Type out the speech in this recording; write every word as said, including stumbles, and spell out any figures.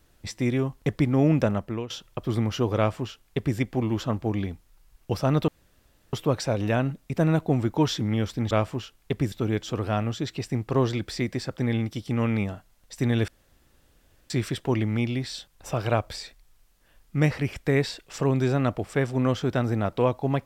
μυστήριο επινοούνταν απλώς από τους δημοσιογράφους επειδή πουλούσαν πολύ. Ο θάνατος του Αξαλιάν ήταν ένα κομβικό σημείο στην ιστορία επειδή η ιστορία της οργάνωσης και στην πρόσληψή της από την ελληνική κοινωνία. Στην Ελευθερία Ψήφης Πολυμήλης θα γράψει: «Μέχρι χτες φρόντιζαν να αποφεύγουν όσο ήταν δυνατό ακόμα